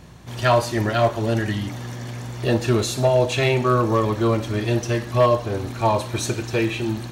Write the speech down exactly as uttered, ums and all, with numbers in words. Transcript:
calcium or alkalinity into a small chamber where it will go into an intake pump and cause precipitation.